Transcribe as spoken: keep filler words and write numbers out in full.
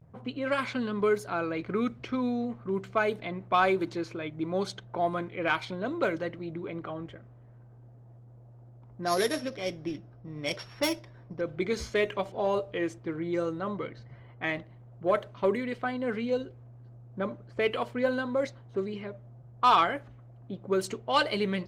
The irrational numbers are like root two, root five, and pi, which is like the most common irrational number that we do encounter. Now let us look at the next set. The biggest set of all is the real numbers. And what? How do you define a real num set of real numbers? So we have R equals to all elements